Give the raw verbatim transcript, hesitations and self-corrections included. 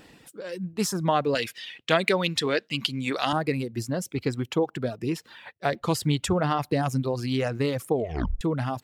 This is my belief. Don't go into it thinking you are going to get business, because we've talked about this. It costs me two and a half thousand dollars a year. Therefore, two and a half